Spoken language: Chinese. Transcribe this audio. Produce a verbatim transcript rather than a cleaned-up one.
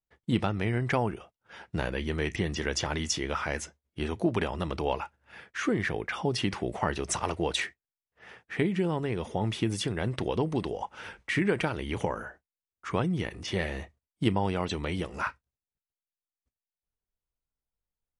一般没人招惹。奶奶因为惦记着家里几个孩子，也就顾不了那么多了，顺手抄起土块就砸了过去。谁知道那个黄皮子竟然躲都不躲，直着站了一会儿，转眼间一猫腰就没影了。